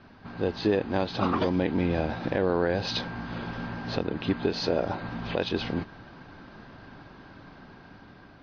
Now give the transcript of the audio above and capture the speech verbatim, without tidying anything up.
That's it. Now it's time to go make me a air arrest so that we keep this uh, Fletches from